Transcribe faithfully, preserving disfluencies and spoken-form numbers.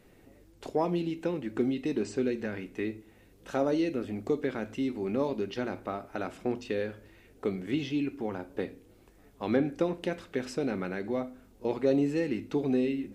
Trois militants du comité de solidarité travaillaient dans une coopérative au nord de Djalapa, à la frontière, comme vigiles pour la paix. En même temps, quatre personnes à Managua organisaient les tournées